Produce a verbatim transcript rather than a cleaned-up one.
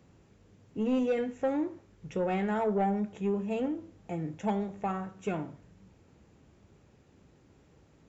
Li Lienfung, Joanna Wong Quee Heng, and Chong Fah Cheong.